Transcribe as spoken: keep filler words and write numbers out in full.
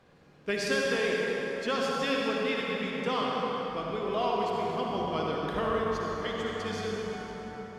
They said they just did what needed to be done, but we will always be humbled by their courage, their patriotism,